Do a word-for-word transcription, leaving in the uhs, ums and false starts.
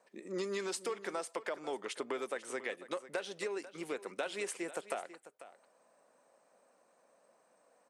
Не, не настолько не нас пока много, чтобы это так загадить. Но даже дело не в этом. Даже если это так,